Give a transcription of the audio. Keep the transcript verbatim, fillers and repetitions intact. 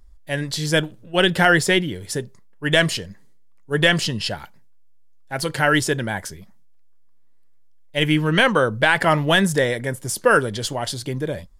And she said, what did Kyrie say to you? He said, redemption. Redemption shot. That's what Kyrie said to Maxey. And if you remember, back on Wednesday against the Spurs, I just watched this game today.